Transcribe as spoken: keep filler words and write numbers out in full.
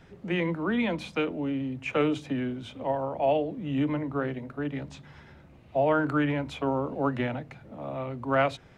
The ingredients that we chose to use are all human-grade ingredients. All our ingredients are organic, uh, grass.